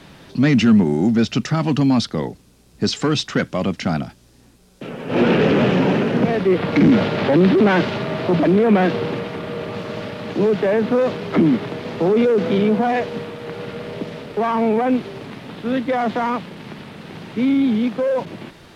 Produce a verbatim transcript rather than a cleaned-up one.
Major move is to travel to Moscow, his first trip out of China.